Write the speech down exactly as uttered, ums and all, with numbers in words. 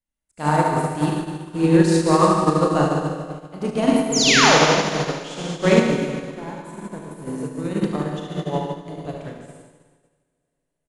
Sky was deep, clear, strong blue above, and against it shone bravely the cracks and crevices of ruined arch and wall and buttress.